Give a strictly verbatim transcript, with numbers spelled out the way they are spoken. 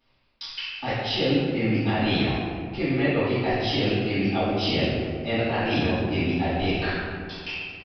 Achiel ewi ariyo kimedo gi achiel ewi auchiel en ariyo ewi adek.